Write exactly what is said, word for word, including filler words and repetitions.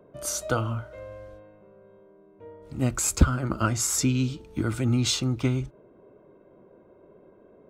Star, next time I see your Venetian gate,